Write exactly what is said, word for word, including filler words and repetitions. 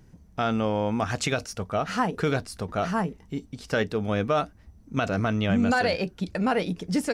あの、まあ、はちがつとか、はい、くがつとか、はい、行きたいと思えばまだ間に合います。まだ行き、まだ行き、実